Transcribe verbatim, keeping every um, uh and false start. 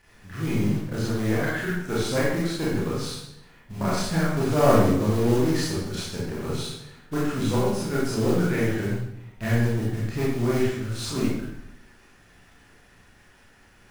Green, as a reaction to the exciting stimulus, must have the value of the release of the stimulus, which results in its elimination and in the continuation of sleep.